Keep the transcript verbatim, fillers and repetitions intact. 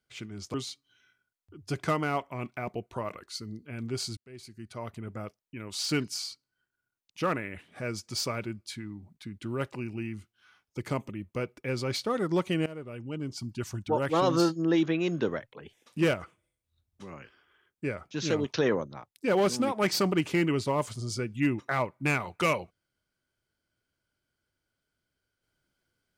is there's to come out on Apple products. And, and this is basically talking about, you know, since Johnny has decided to, to directly leave the company. But as I started looking at it, I went in some different directions. Well, rather than leaving indirectly? Yeah. Right. Yeah. Just so know. we're clear on that. Yeah, well, it's not like somebody came to his office and said, you, out, now, go.